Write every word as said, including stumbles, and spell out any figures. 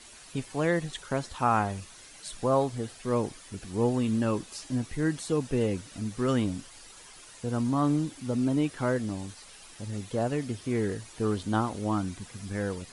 He flared his crest high, swelled his throat with rolling notes, and appeared so big and brilliant that among the many cardinals that had gathered to hear there was not one to compare with